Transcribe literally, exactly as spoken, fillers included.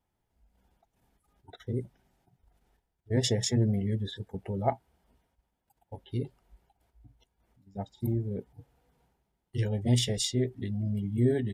Entrée. Je vais chercher le milieu de ce poteau là. Ok. Désactive. Je reviens chercher le milieu de